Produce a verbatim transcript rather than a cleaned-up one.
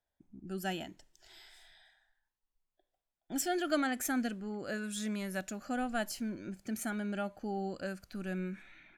był zajęty. Swoją drogą Aleksander był w Rzymie, zaczął chorować w tym samym roku, w którym